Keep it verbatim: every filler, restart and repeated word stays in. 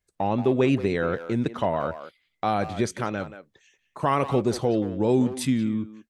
on the way there in the car uh, to just kind of chronicle this whole road to